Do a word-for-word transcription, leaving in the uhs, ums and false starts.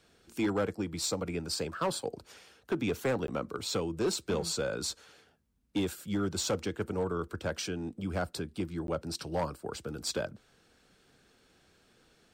theoretically be somebody in the same household. Could be a family member. So this bill mm-hmm. says if you're the subject of an order of protection, you have to give your weapons to law enforcement instead.